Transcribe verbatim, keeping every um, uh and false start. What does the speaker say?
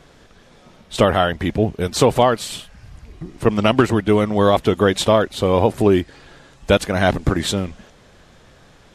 start hiring people. And so far, it's from the numbers we're doing, we're off to a great start. So hopefully that's going to happen pretty soon.